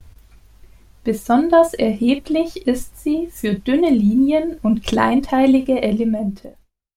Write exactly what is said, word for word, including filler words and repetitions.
Besonders erheblich ist sie für dünne Linien und kleinteilige Elemente.